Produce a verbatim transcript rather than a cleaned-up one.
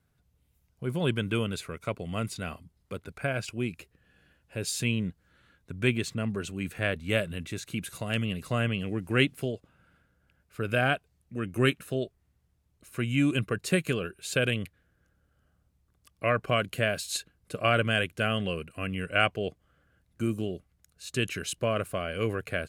We've only been doing this for a couple months now, but the past week has seen the biggest numbers we've had yet, and it just keeps climbing and climbing, and we're grateful for that. We're grateful for you in particular setting our podcasts to automatic download on your Apple, Google, Stitcher, Spotify, Overcast,